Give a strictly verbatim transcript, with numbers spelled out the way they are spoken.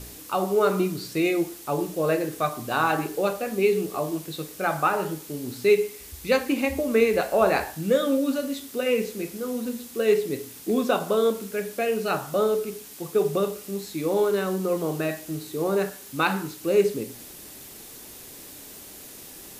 algum amigo seu, algum colega de faculdade ou até mesmo alguma pessoa que trabalha junto com você já te recomenda, olha, não usa displacement, não usa displacement, usa bump, prefere usar bump, porque o bump funciona, o normal map funciona, mais displacement.